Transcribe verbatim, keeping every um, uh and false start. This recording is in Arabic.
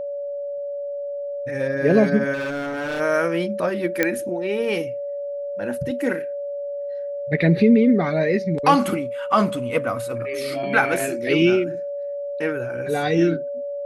يلا عشان. آه مين طيب كان اسمه ايه؟ ما انا افتكر. ده كان في ميم على اسمه بس. انتوني انتوني ابلع بس ابلع ابلع بس ايوه ابلع. لعيب. ابلع بس لعيب.